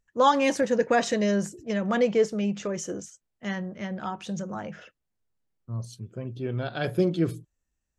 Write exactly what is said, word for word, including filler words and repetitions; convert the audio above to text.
long answer to the question is, you know, money gives me choices and, and options in life. Awesome. Thank you. And I think you've